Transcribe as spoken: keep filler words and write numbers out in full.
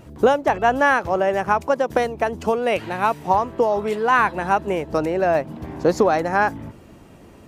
เริ่มจากด้านหน้าก่อนเลยนะครับก็จะเป็นกันชนเหล็กนะครับพร้อมตัววินลากนะครับนี่ตัวนี้เลยสวยๆนะฮะ